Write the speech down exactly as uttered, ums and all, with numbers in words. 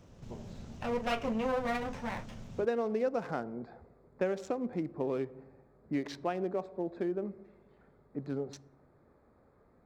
I would like a new round clap. But then on the other hand, there are some people who you explain the gospel to them, it doesn't